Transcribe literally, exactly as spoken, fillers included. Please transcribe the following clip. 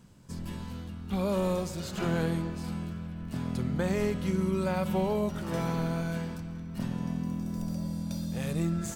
Pulls the strings to make you laugh or cry, and in